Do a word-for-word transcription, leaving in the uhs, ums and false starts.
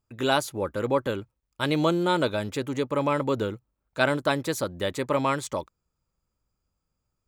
glass water bottle आनी मन्ना नगांचें तुजें प्रमाण बदल कारण तांचें सद्याचे प्रमाण स्टॉक